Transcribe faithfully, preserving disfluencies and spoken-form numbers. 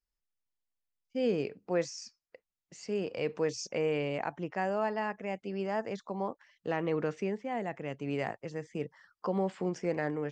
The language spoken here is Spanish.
Sí, pues sí, eh, pues eh, aplicado a la creatividad es como la neurociencia de la creatividad, es decir, cómo funciona